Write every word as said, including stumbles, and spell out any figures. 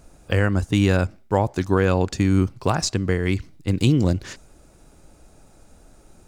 Arimathea brought the Grail to Glastonbury in England.